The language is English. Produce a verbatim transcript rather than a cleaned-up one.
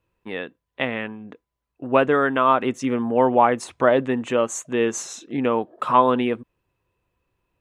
it, and whether or not it's even more widespread than just this, you know, colony of